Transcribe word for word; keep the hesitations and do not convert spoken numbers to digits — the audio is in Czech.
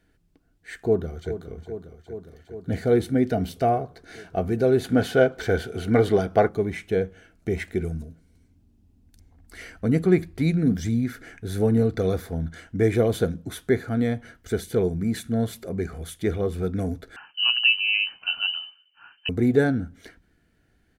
Škoda, řekl. Nechali jsme ji tam stát a vydali jsme se přes zmrzlé parkoviště pěšky domů. O několik týdnů dřív zvonil telefon. Běžel jsem uspěchaně přes celou místnost, abych ho stihla zvednout. Dobrý den.